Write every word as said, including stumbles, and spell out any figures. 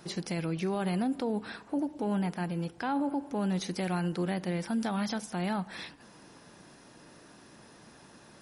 주제로 유월에는 또 호국보훈의 달이니까 호국보훈을 주제로 한 노래들을 선정하셨어요.